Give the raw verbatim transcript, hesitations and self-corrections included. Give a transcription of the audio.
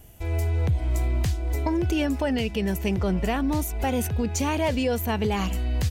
Un tiempo en el que nos encontramos para escuchar a Dios hablar.